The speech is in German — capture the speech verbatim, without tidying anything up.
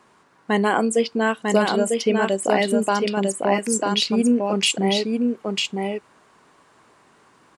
Meiner Ansicht nach Meiner sollte Ansicht das Thema nach des Eisenbahntransports entschieden und schnell und schnell